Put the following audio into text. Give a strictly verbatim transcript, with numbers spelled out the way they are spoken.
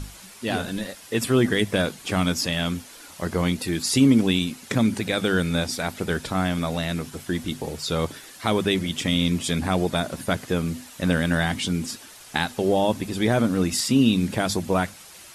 Yeah, yeah. And it, it's really great that Jon and Sam are going to seemingly come together in this after their time in the land of the Free People. So how would they be changed, and how will that affect them in their interactions at the Wall? Because we haven't really seen Castle Black